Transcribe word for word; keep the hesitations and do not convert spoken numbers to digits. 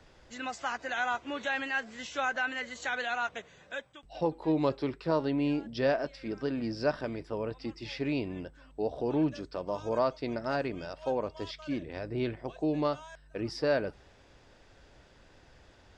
لمصلحة العراق، مو جاي من أجل الشهداء، من أجل الشعب العراقي. حكومة الكاظمي جاءت في ظل زخم ثورة تشرين وخروج تظاهرات عارمة فور تشكيل هذه الحكومة رسالة